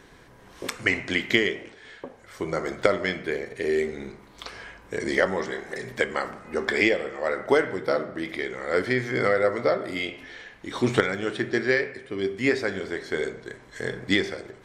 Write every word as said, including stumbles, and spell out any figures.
me impliqué fundamentalmente en, eh, digamos, en, en tema, yo creía renovar el cuerpo y tal, vi que no era difícil, no era tal, y, y justo en el año ochenta y tres estuve diez años de excedente, ¿eh? diez años.